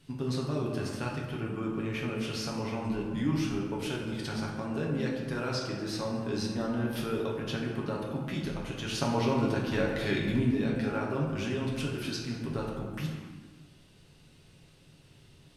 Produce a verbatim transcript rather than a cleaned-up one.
kompensowały te straty, które były poniesione przez samorządy już w poprzednich czasach pandemii, jak i teraz, kiedy są zmiany w obliczeniu podatku P I T. A przecież samorządy takie jak gminy, jak Radom, żyją przede wszystkim z podatku P I T.